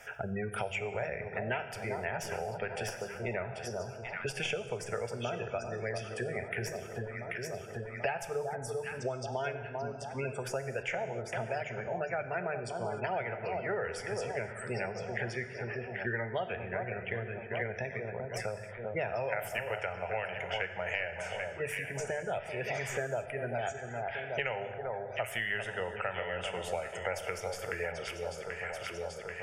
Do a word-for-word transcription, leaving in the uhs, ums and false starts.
a new cultural way, and not to be an asshole, but just you know, just just to show folks that are open-minded about new ways of doing it, because that's what opens one's mind. Me and folks like me that travel and come back and like, oh my God, my mind is blown. Now I got to blow yours, because you're gonna, you know, because you're, you're gonna love it. You know, you're gonna, you're gonna, you're gonna thank me for it. So yeah. Oh, after you put down the horn, you can shake my hand. If you can stand up, if you can stand up, given that. You know, a few years ago, Kremlin was like the best business to be in.